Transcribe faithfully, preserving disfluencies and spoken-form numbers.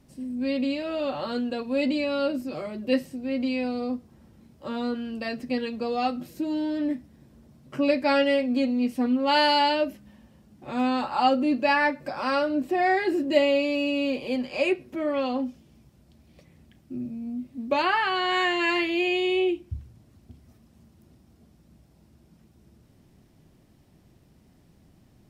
video on the videos, or this video um that's gonna go up soon. Click on it, give me some love. Uh, I'll be back on Thursday in April. Bye.